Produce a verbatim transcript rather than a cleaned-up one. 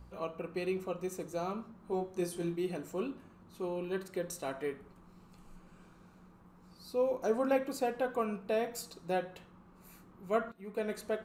or preparing for this exam. Hope this will be helpful. So let's get started. So I would like to set a context that what you can expect